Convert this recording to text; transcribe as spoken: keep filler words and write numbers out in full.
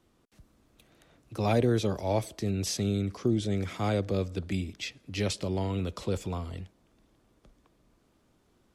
Gliders are often seen cruising high above the beach, just along the cliff line.